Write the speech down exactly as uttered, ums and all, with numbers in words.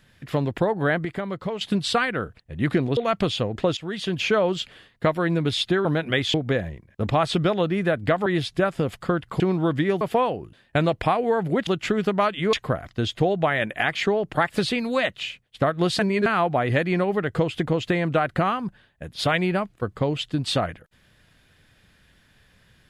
From the program, become a Coast Insider, and you can listen to episode plus recent shows covering the mysterious Mason Bain, the possibility that government's death of Kurt soon revealed the foes, and the power of witch. The truth about witchcraft is told by an actual practicing witch. Start listening now by heading over to coast to coast a m dot com and signing up for Coast Insider.